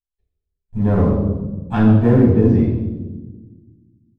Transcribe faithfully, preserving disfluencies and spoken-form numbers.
No. I'm very busy.